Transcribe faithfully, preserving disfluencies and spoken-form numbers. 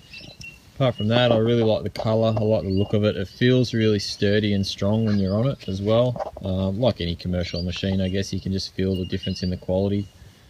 Apart from that, I really like the colour, I like the look of it. It feels really sturdy and strong when you're on it as well. Um, like any commercial machine, I guess you can just feel the difference in the quality.